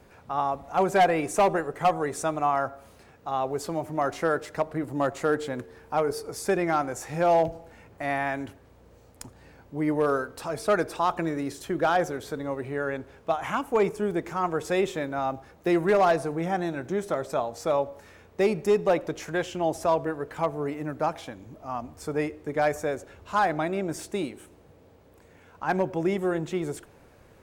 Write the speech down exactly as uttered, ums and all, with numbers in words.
Uh, I was at a Celebrate Recovery seminar uh, with someone from our church, a couple people from our church, and I was sitting on this hill, and we were, t- I started talking to these two guys that are sitting over here, and about halfway through the conversation, um, they realized that we hadn't introduced ourselves. So they did like the traditional Celebrate Recovery introduction. Um, so they, the guy says, "Hi, my name is Steve. I'm a believer in Jesus.